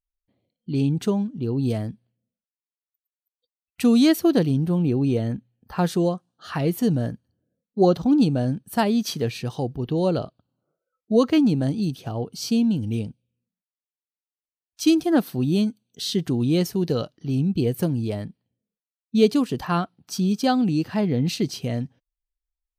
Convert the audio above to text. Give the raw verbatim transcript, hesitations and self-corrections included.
临终留言。主耶稣的临终留言，他说：孩子们，我同你们在一起的时候不多了，我给你们一条新命令。今天的福音是主耶稣的临别赠言，也就是他即将离开人世前